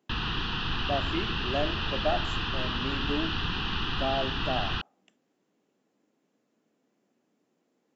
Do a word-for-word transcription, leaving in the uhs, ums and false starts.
Buffy, lamb kebabs, and Medu Vada.